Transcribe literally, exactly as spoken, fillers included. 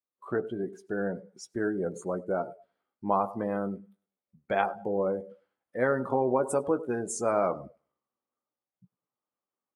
cryptid experience, experience like that. Mothman, Bat Boy. Aaron Cole, what's up with this um,